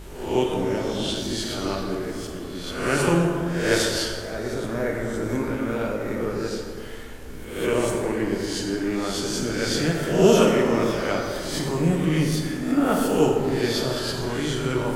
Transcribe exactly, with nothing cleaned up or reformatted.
Εγώ το μέλλον θα συζητήσει ξανά με την εκθέση. Ευχαριστώ. Γεια σας. Καλή σας μέρα και σας δίνω καλημέρα οι κορδές. Ευχαριστώ πολύ για τη σημερινή μας συνεργασία. Όσα γρήγορα θα κάνω. Συμφωνία του Λίτς. Τι είναι αυτό που εσάς ξεχωρίζει το έργο